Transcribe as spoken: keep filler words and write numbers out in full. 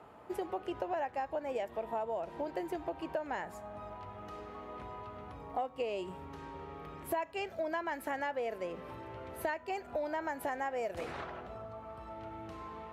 Júntense un poquito para acá con ellas, por favor. Júntense un poquito más. Ok. Saquen una manzana verde. Saquen una manzana verde.